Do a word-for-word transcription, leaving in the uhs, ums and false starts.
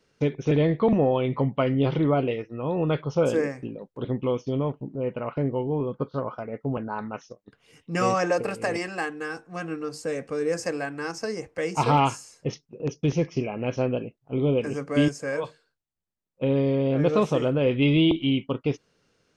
Se- serían como en compañías rivales, ¿no? Una cosa Sí. del estilo. Por ejemplo, si uno eh, trabaja en Google, otro trabajaría como en Amazon. No, el otro estaría Este, en la NASA. Bueno, no sé, podría ser la NASA y ajá, SpaceX. es- SpaceX y la NASA, ándale, algo del Ese puede ser. estilo. Eh, no Algo estamos así. hablando de Didi y por qué.